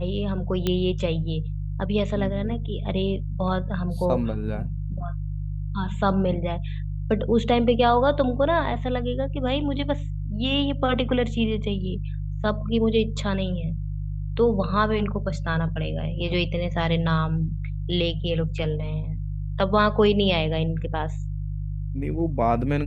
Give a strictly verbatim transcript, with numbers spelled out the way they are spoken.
ये हमको ये ये चाहिए। अभी ऐसा लग रहा है ना हम्म, कि अरे बहुत हमको सब मिल जाए। बहुत, हाँ सब मिल जाए। बट उस टाइम पे क्या होगा, तुमको ना ऐसा लगेगा कि भाई मुझे बस ये ये पर्टिकुलर चीजें चाहिए, सबकी मुझे इच्छा नहीं है। तो वहां पे इनको पछताना पड़ेगा, ये जो इतने सारे नाम लेके ये लोग चल रहे हैं, तब वहां कोई नहीं आएगा इनके पास। नहीं, वो बाद में